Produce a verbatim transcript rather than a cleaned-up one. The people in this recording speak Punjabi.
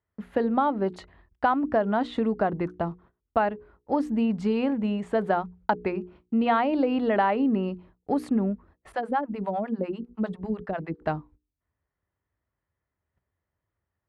ਫਿਲਮਾਂ ਵਿੱਚ ਕੰਮ ਕਰਨਾ ਸ਼ੁਰੂ ਕਰ ਦਿੱਤਾ, ਪਰ ਉਸ ਦੀ ਜੇਲ੍ਹ ਦੀ ਸਜ਼ਾ ਅਤੇ ਨਿਆਂ ਲਈ ਲੜਾਈ ਨੇ ਉਸ ਨੂੰ ਸਜ਼ਾ ਦਿਵਾਉਣ ਲਈ ਮਜਬੂਰ ਕਰ ਦਿੱਤਾ।